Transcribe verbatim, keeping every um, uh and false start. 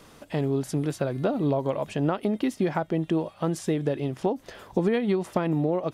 and we'll simply select the logger option. Now in case you happen to unsave that info, over here you'll find more